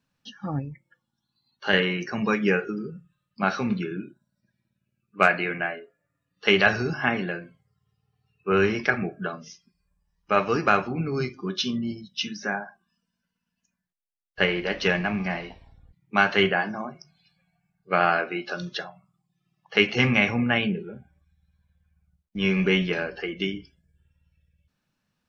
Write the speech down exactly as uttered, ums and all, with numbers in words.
hỏi. Thầy không bao giờ hứa mà không giữ, và điều này thầy đã hứa hai lần với các mục đồng và với bà vú nuôi của Ginny Chuza. Thầy đã chờ năm ngày mà thầy đã nói, và vì thận trọng, thầy thêm ngày hôm nay nữa. Nhưng bây giờ thầy đi.